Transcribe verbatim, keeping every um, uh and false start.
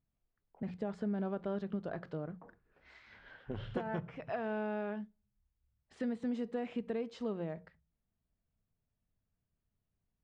nechtěla jsem jmenovat, ale řeknu to Hector, tak uh, si myslím, že to je chytrý člověk.